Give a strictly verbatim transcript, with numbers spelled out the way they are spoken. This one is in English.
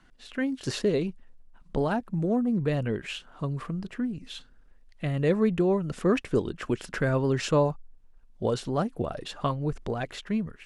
Strange to say, black mourning banners hung from the trees, and every door in the first village which the travelers saw was likewise hung with black streamers.